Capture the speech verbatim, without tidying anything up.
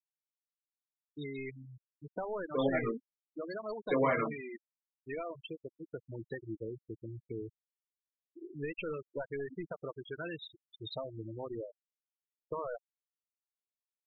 Y está bueno. bueno. Lo que no me gusta es bueno. que llegado a un cierto punto es muy técnico, ¿viste? Tenés que... De hecho, los ajedrecistas profesionales se saben de memoria todas